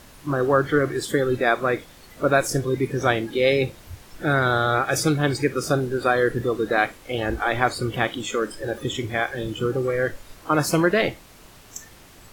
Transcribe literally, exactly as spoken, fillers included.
my wardrobe is fairly dad-like, but that's simply because I am gay. Uh, I sometimes get the sudden desire to build a deck, and I have some khaki shorts and a fishing hat I enjoy to wear on a summer day.